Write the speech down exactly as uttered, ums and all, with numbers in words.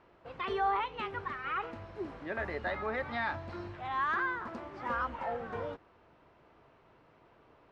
Để tay vô hết nha các bạn. Nhớ là để tay vô hết nha. Cái đó. Sao ông ù đi.